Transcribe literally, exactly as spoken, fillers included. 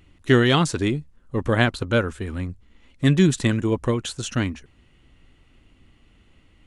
Curiosity, or perhaps a better feeling, induced him to approach the stranger.